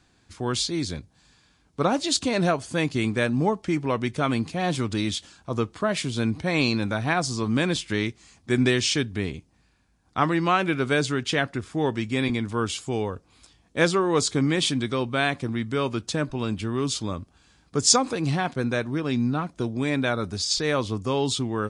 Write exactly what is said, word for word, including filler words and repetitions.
for a season. But I just can't help thinking that more people are becoming casualties of the pressures and pain and the hassles of ministry than there should be. I'm reminded of Ezra chapter four, beginning in verse four. Ezra was commissioned to go back and rebuild the temple in Jerusalem. But something happened that really knocked the wind out of the sails of those who were